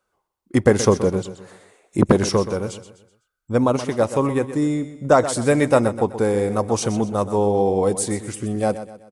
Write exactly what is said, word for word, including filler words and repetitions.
Οι περισσότερες. Οι περισσότερες. Δεν μ' αρέσει καθόλου γιατί, εντάξει, δεν ήταν ποτέ να μπω σε mood να δω έτσι χριστουγεννιάτικη